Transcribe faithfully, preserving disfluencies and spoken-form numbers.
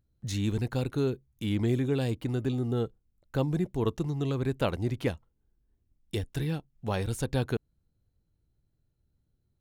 ജീവനക്കാർക്ക് ഇമെയിലുകൾ അയയ്ക്കുന്നതിൽ നിന്ന് കമ്പനി പുറത്തുനിന്നുള്ളവരെ തടഞ്ഞിരിക്കാ. എത്രയാ വൈറസ് അറ്റാക്ക്.